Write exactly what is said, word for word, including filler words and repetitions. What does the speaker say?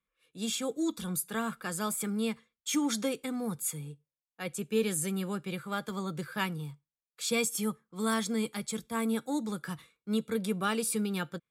Еще утром страх казался мне чуждой эмоцией, а теперь из-за него перехватывало дыхание. К счастью, влажные очертания облака не прогибались у меня под